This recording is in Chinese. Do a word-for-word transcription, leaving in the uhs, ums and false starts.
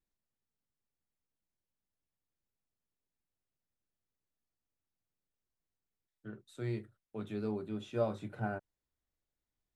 是，所以我觉得我就需要去看。